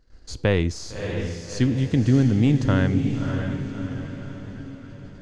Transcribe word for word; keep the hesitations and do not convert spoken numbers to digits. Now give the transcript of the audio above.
space. See what you can do in the meantime.